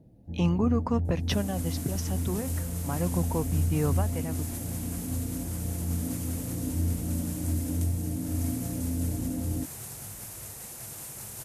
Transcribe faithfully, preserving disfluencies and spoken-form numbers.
Inguruko pertsona desplazatuek Marokoko bideo bat erakutsi dute.